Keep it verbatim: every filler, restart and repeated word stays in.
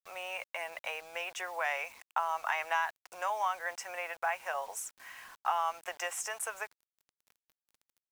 me in a major way. Um, I am not no longer intimidated by hills. Um, the distance of the